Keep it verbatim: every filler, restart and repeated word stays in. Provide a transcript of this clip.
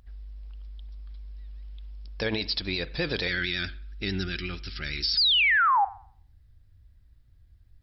There needs to be a pivot area in the middle of the phrase.